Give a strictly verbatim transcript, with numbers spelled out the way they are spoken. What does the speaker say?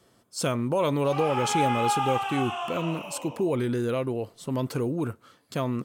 Sen bara några dagar senare så dök det upp en Skopoli-lira då som man tror kan